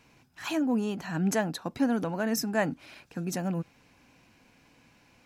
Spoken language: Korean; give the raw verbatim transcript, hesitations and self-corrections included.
하얀 공이 담장 저편으로 넘어가는 순간 경기장은